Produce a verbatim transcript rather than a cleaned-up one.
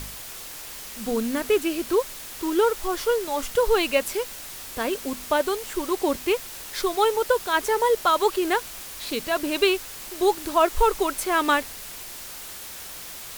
বন্যাতে যেহেতু তুলোর ফসল নষ্ট হয়ে গেছে, তাই উৎপাদন শুরু করতে সময়মতো কাঁচামাল পাবো কিনা সেটা ভেবে বুক ধড়ফড় করছে আমার।